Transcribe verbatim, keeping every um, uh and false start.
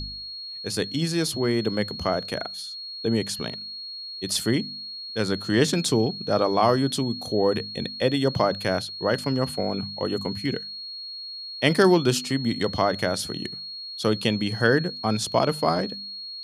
It's the easiest way to make a podcast. Let me explain. It's free. There's a creation tool that allows you to record and edit your podcast right from your phone or your computer. Anchor will distribute your podcast for you, so it can be heard on Spotify,